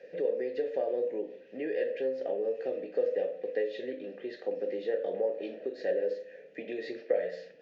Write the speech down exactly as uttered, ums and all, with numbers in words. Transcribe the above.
To a major pharma group, new entrants are welcome because there are potentially increased competition among input sellers, reducing price.